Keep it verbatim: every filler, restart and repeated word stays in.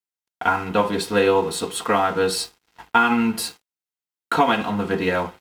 and obviously all the subscribers, and comment on the video.